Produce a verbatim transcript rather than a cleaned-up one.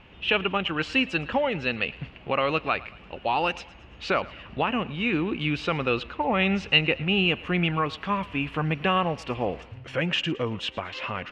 shoved a bunch of receipts and coins in me. What do I look like? A wallet? So, why don't you use some of those coins and get me a premium roast coffee from McDonald's to hold? Thanks to Old Spice Hydro.